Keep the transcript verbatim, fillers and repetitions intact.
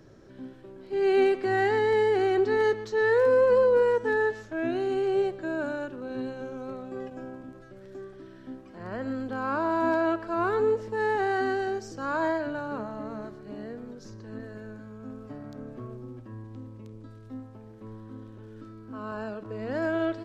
He gained it too with a free goodwill, and I'll confess I love him still. I'll build